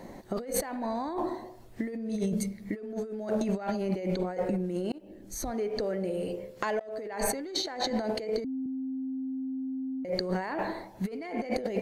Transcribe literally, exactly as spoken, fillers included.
Récemment, le M I D, le Mouvement ivoirien des droits humains, s'en étonnait, alors que la cellule chargée d'enquête électorale venait d'être